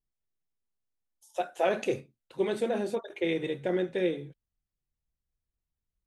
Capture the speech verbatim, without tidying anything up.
Sa- ¿Sabes qué? Tú que mencionas eso de que directamente